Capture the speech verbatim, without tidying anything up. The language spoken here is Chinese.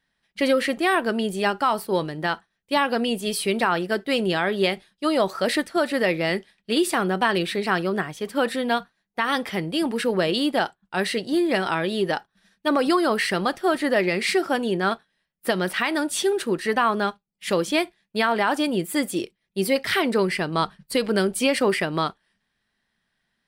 这就是第二个秘籍要告诉我们的。第二个秘籍，寻找一个对你而言拥有合适特质的人。理想的伴侣身上有哪些特质呢？答案肯定不是唯一的，而是因人而异的。那么拥有什么特质的人适合你呢？怎么才能清楚知道呢？首先，你要了解你自己，你最看重什么，最不能接受什么。